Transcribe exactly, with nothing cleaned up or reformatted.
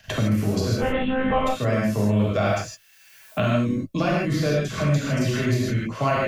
twenty-four seven. Great for all of that. Um, like we said, twenty twenty-three is going to be quite